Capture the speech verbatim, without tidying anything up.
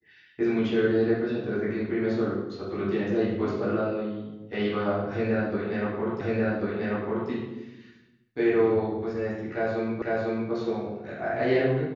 Es muy chévere la impresión tres D que imprime solo. O sea, tú lo tienes ahí puesto al lado y ahí va generando dinero por, generando dinero por ti. Pero pues en este caso me pasó, hay hay algo que